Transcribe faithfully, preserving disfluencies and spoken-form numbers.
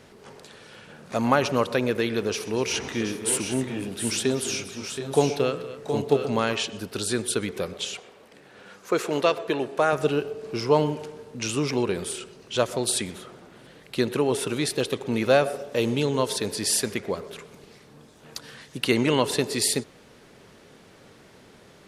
A mais nortenha da Ilha das Flores, que, segundo os últimos censos, conta com um pouco mais de trezentos habitantes. Foi fundado pelo padre João de Jesus Lourenço, já falecido, que entrou ao serviço desta comunidade em mil novecentos e sessenta e quatro e que em mil novecentos e sessenta